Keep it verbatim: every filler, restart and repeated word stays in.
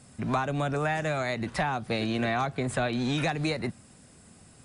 the bottom of the ladder or at the top, and you know, in Arkansas, you, you got to be at the